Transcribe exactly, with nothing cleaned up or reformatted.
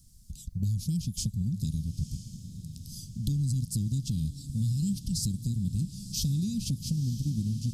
भाषा शिक्षक म्हणून कार्यरत होते. दोन हजार चौदाच्या महाराष्ट्र सरकारमध्ये शालेय शिक्षण मंत्री विनोदजी